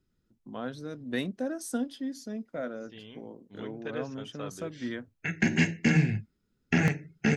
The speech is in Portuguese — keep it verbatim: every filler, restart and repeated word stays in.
Mas é bem interessante isso, hein, cara? Sim, Tipo, muito eu interessante realmente não saber. sabia.